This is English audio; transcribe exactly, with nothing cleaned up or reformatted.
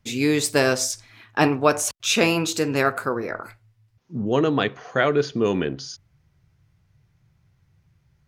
use this and what's changed in their career? One of my proudest moments